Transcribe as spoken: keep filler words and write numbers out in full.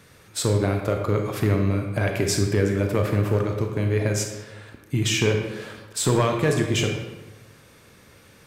szolgáltak a film elkészültéhez, illetve a film forgatókönyvéhez is. Szóval kezdjük is a